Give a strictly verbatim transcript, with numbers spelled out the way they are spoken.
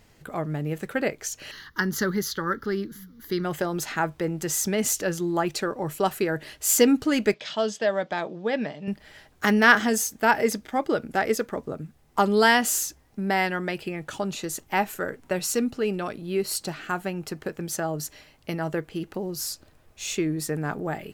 are many of the critics. And so historically, f- female films have been dismissed as lighter or fluffier simply because they're about women. And that has that is a problem. That is a problem. Unless men are making a conscious effort, they're simply not used to having to put themselves in other people's shoes in that way.